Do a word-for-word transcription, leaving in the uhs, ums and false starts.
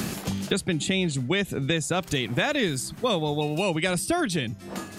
just been changed with this update. That is, whoa, whoa, whoa, whoa, we got a sturgeon.